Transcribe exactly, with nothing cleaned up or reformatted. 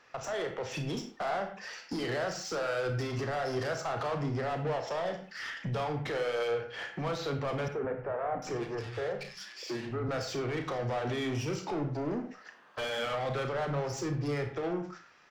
l'affaire n'est pas finie. Hein? Il reste euh, des grands, il reste encore des grands bouts à faire. Donc, euh, moi, c'est une promesse électorale que j'ai faite. Je veux m'assurer qu'on va aller jusqu'au bout. Euh, on devrait annoncer bientôt